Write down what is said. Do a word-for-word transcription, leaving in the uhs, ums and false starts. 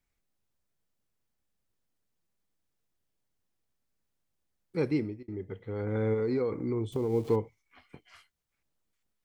Eh, dimmi, dimmi, perché io non sono molto